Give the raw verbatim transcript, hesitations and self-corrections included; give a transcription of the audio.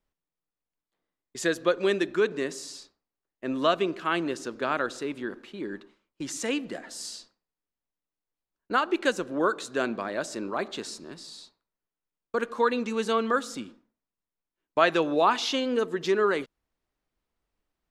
He says, but when the goodness and loving kindness of God our Savior appeared, he saved us. Not because of works done by us in righteousness, but according to his own mercy, by the washing of regeneration